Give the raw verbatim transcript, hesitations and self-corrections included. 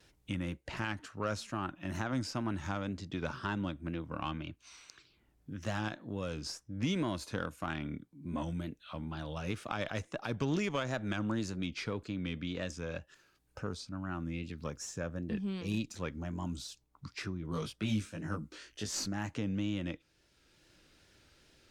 in a packed restaurant and having someone having to do the Heimlich maneuver on me. That was the most terrifying moment of my life. I I, th- I believe I have memories of me choking maybe as a person around the age of like seven to mm-hmm. eight, like my mom's chewy roast beef and her just smacking me, and it